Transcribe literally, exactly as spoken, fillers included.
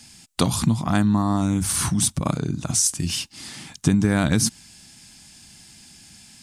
doch noch einmal fußballlastig. Denn der S